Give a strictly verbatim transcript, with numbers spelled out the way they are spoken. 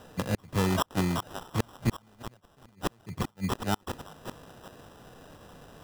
opposed to